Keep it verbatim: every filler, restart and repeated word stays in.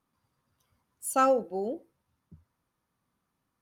صوب